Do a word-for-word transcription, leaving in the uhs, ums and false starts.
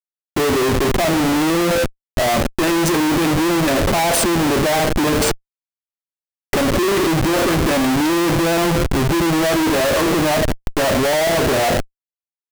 for the, the coming year. Uh, things that we've been doing in the classroom in the back looks completely different than a year ago. We're getting ready to open up that wall that